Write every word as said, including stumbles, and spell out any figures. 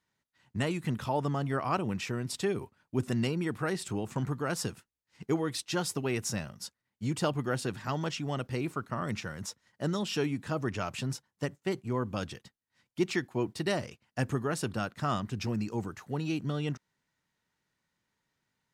Now you can call them on your auto insurance too with the Name Your Price tool from Progressive. It works just the way it sounds. You tell Progressive how much you want to pay for car insurance, and they'll show you coverage options that fit your budget. Get your quote today at Progressive dot com to join the over twenty-eight million.